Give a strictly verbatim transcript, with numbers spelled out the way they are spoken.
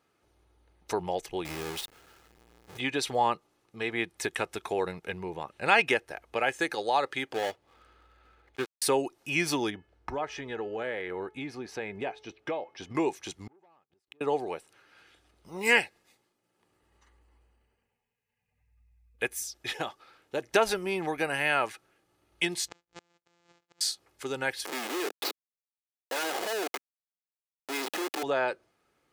for multiple years. You just want maybe to cut the cord and, and move on. And I get that. But I think a lot of people just so easily brushing it away or easily saying, yes, just go, just move, just move on, just get it over with. Yeah. It's, you know, that doesn't mean we're going to have instant for the next few years. And I hope these people that